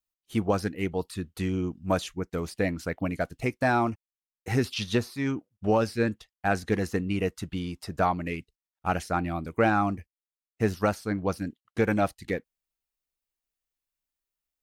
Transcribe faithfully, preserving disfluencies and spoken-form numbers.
he wasn't able to do much with those things. Like when he got the takedown, his jiu-jitsu wasn't as good as it needed to be to dominate Adesanya on the ground. His wrestling wasn't good enough to get